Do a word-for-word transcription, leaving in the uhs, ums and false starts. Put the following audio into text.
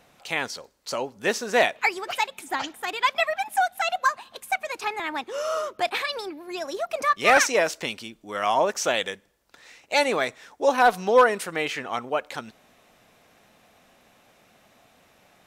Canceled. So this is it. Are you excited? Because I'm excited. I've never been so excited. Well, except for the time that I went, but I mean, really, who can top Yes, that? yes, Pinky. We're all excited. Anyway, we'll have more information on what comes